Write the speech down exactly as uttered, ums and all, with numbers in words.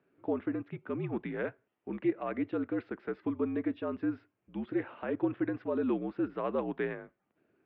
Confidence की कमी होती है उनके आगे चलकर सक्सेसफुल बनने के चांसेस दूसरे हाई कॉन्फिडेंस वाले लोगों से ज़्यादा होते हैं।